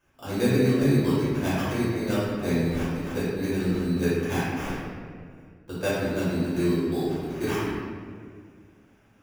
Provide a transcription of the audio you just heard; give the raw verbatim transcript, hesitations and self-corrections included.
Identity was attached to other things that didn't detach. But that has nothing to do with wolf.